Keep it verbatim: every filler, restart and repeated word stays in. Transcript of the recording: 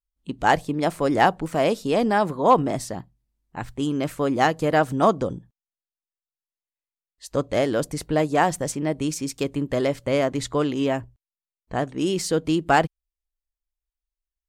Υπάρχει μια φωλιά που θα έχει ένα αυγό μέσα. Αυτή είναι φωλιά κεραυνόντων. Στο τέλος της πλαγιάς θα συναντήσεις και την τελευταία δυσκολία. Θα δεις ότι υπάρχει